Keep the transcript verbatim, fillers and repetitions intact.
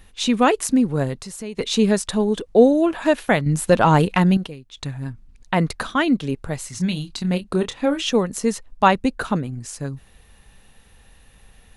She writes me word to say that she has told all her friends that I am engaged to her, and kindly presses me to make good her assurances by becoming so.